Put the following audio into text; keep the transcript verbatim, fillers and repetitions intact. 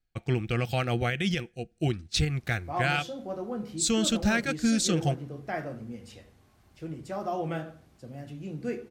กลุ่มตัวละครเอาไว้ได้อย่างอบอุ่นเช่นกันครับส่วนสุดท้ายก็คือส่วนของ